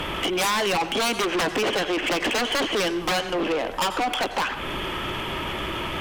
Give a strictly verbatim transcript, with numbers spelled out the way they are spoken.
signalent et ont bien développé ce réflexe-là. Ça, c'est une bonne nouvelle. En contrepartie,